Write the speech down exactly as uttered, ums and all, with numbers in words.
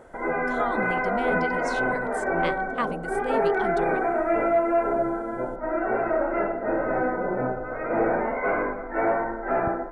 calmly demanded his shirts, and having the slavey under